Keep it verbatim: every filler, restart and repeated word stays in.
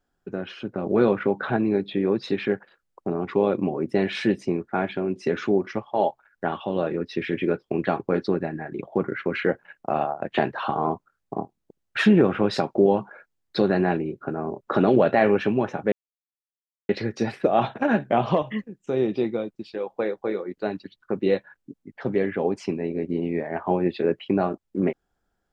是的，是的，我有时候看那个剧，尤其是可能说某一件事情发生结束之后，然后了，尤其是这个佟掌柜坐在那里，或者说是呃展堂啊、甚至有时候小郭坐在那里，可能可能我带入的是莫小贝这个角色啊，然后所以这个就是会会有一段就是特别特别柔情的一个音乐，然后我就觉得听到。